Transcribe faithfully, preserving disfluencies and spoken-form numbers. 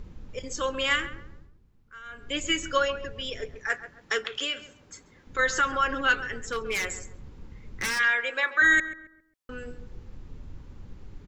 insomnia. Uh, this is going to be a, a, a gift for someone who have insomnias. Uh, remember, um,